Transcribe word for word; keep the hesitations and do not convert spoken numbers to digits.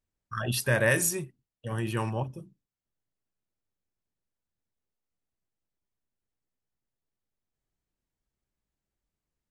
A Esterese, que é uma região morta.